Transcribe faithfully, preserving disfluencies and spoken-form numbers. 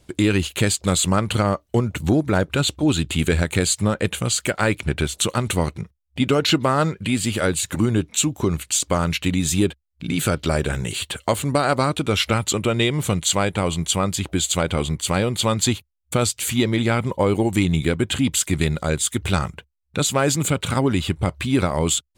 Erich Kästners Mantra „Und wo bleibt das Positive, Herr Kästner?“ etwas Geeignetes zu antworten. Die Deutsche Bahn, die sich als grüne Zukunftsbahn stilisiert, liefert leider nicht. Offenbar erwartet das Staatsunternehmen von zweitausendzwanzig bis zweitausendzweiundzwanzig fast vier Milliarden Euro weniger Betriebsgewinn als geplant. Das weisen vertrauliche Papiere aus,